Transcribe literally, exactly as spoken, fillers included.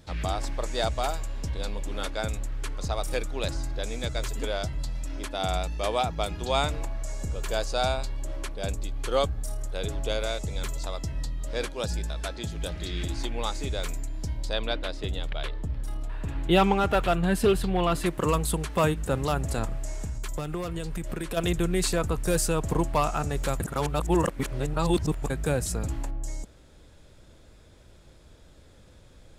Apa, seperti apa dengan menggunakan pesawat Hercules, dan ini akan segera kita bawa bantuan ke Gaza dan di drop dari udara dengan pesawat Hercules kita. Tadi sudah disimulasi dan saya melihat hasilnya baik. Ia mengatakan hasil simulasi berlangsung baik dan lancar. Bantuan yang diberikan Indonesia ke Gaza berupa aneka ground up Gaza.